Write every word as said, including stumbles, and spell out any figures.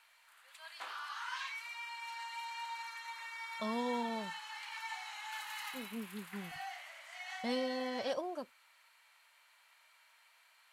ああ。うんうんうんうん。ええ、え、音楽